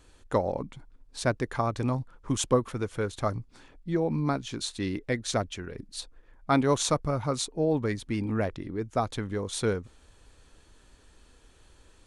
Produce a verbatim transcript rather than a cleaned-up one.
God, said the cardinal, who spoke for the first time, your majesty exaggerates, and your supper has always been ready with that of your servant.